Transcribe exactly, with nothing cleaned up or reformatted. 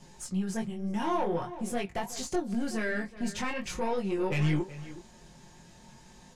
And he was like, no. He's like, that's just a loser. He's trying to troll you. And you...